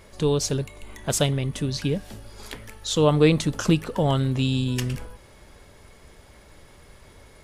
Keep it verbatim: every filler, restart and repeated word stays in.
store select assignment tools here. So I'm going to click on the